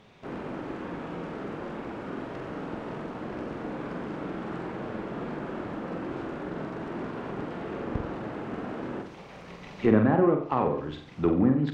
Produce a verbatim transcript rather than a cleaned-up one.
In a matter of hours, the winds